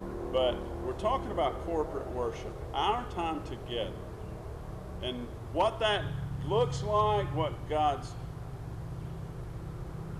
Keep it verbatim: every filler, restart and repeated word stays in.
But we're talking about corporate worship, our time together. And what that looks like, what God's